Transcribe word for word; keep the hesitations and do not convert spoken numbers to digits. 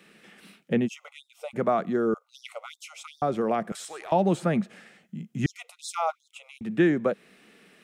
And as you begin to think about your lack of exercise or lack of sleep, all those things, you get to decide what you need to do, but